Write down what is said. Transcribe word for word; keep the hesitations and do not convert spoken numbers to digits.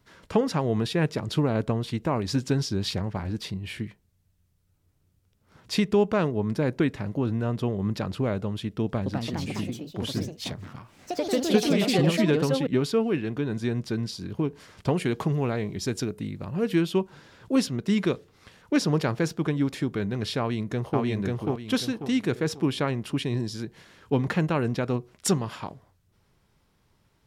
通常我们现在讲出来的东西到底是真实的想法还是情绪？其实多半我们在对谈过程当中，我们讲出来的东西多半是情绪，不是想法。所以情绪的东西有时候会人跟人之间争执，或同学的困惑来源也是在这个地方。他会觉得说，为什么第一个，为什么讲 Facebook 跟 YouTube 的那个效应跟后面跟后面，就是第一个 Facebook 效应出现的是我们看到人家都这么好，